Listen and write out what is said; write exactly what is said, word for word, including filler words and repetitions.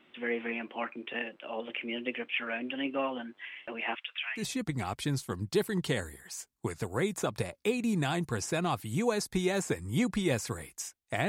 It's very, very important to all the community groups around Donegal, and we have to try. The shipping options from different carriers with rates up to eighty-nine percent off U S P S and U P S rates.